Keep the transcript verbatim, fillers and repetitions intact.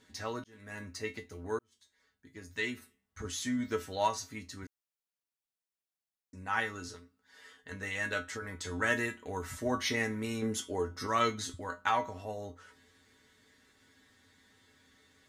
Intelligent men take it the worst because they pursue the philosophy to nihilism, and they end up turning to Reddit or four chan memes or drugs or alcohol